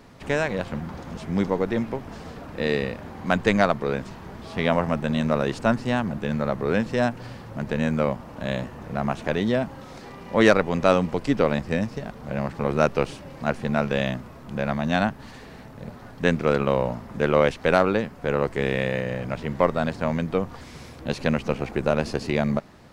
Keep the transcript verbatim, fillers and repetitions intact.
Queda, que ya son, es muy poco tiempo, eh, mantenga la prudencia. Sigamos manteniendo la distancia, manteniendo la prudencia, manteniendo eh, la mascarilla. Hoy ha repuntado un poquito la incidencia, veremos los datos al final de, de la mañana, eh, dentro de lo, de lo esperable, pero lo que nos importa en este momento es que nuestros hospitales se sigan